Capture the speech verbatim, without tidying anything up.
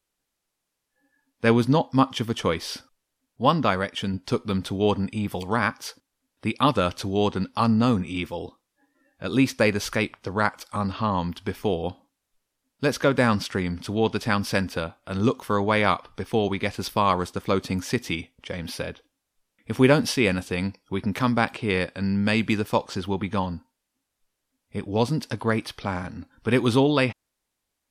There was not much of a choice. One direction took them toward an evil rat, the other toward an unknown evil. At least they'd escaped the rat unharmed before. Let's go downstream toward the town centre and look for a way up before we get as far as the floating city, James said. If we don't see anything, we can come back here and maybe the foxes will be gone. It wasn't a great plan, but it was all they had.